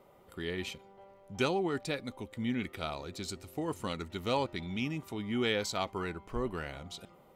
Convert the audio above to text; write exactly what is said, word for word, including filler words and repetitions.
creation. Delaware Technical Community College is at the forefront of developing meaningful U A S operator programs